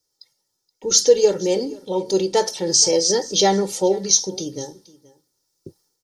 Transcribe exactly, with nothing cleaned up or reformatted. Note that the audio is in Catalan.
Posteriorment l'autoritat francesa ja no fou discutida.